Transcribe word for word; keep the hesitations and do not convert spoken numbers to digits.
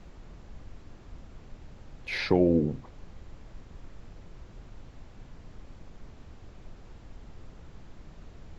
Show.